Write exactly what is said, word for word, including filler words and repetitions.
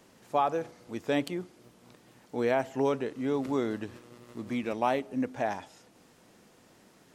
Father, we thank you. We ask, Lord, that your word would be the light and the path